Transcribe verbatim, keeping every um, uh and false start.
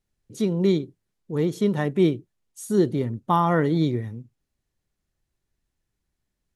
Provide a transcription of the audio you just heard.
净利为新台币 四点八二亿元。